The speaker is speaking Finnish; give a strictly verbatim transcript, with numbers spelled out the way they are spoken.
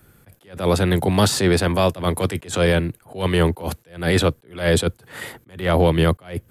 ja tällaisen niin kuin massiivisen valtavan kotikisojen huomion kohteena, isot yleisöt, mediahuomio, kaikki.